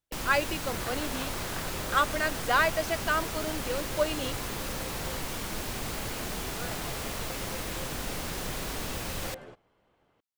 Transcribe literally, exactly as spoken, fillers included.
I T company ही आपणाक जाय तशें काम करून घेवन पयलीं